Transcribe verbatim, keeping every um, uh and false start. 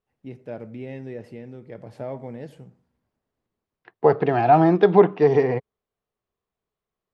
y estar viendo y haciendo? ¿Qué ha pasado con eso? Pues primeramente porque